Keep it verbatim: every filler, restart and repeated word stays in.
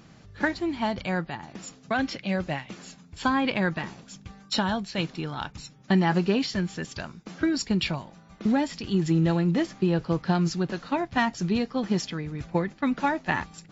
curtain head airbags, front airbags, side airbags, child safety locks, a navigation system, cruise control. Rest easy knowing this vehicle comes with a Carfax Vehicle History Report from Carfax,